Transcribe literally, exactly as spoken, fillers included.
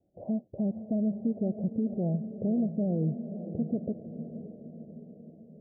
Hashtag San Ysidro Cathedral, Buenos Aires. Ticket